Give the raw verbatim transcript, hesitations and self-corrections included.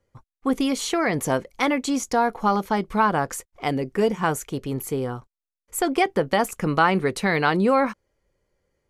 with the assurance of ENERGY STAR qualified products and the Good Housekeeping seal. So get the best combined return on your